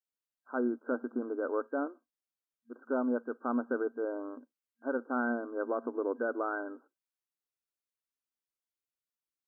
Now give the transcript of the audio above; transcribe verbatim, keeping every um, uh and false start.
how you trust a team to get work done. With Scrum, you have to promise everything ahead of time. You have lots of little deadlines.